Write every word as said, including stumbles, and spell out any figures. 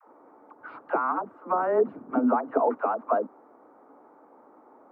Staatswald, man sagt ja auch Staatswald,